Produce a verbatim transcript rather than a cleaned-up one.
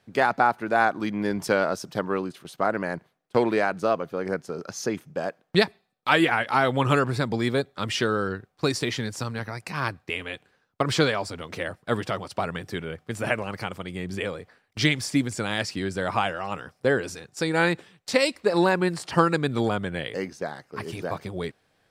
gap after that, leading into a September release for Spider-Man, totally adds up. I feel like that's a, a safe bet. Yeah, I yeah, I one hundred percent believe it. I'm sure PlayStation and Insomniac are like, God damn it. But I'm sure they also don't care. Everybody's talking about Spider-Man two today. It's the headline of Kind of Funny Games Daily. James Stevenson, I ask you, is there a higher honor? There isn't. So, you know what I mean? Take the lemons, turn them into lemonade. Exactly. I can't exactly. fucking wait.